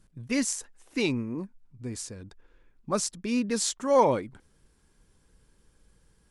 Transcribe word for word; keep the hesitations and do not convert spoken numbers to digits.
"This thing," they said, "must be destroyed."